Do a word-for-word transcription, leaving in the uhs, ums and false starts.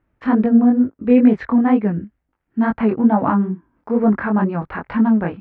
सानदोंमोन बे मेचखौ नायगोन, नाथाय उनाव आं गुबुन खामानियाव थाबथानांबाय।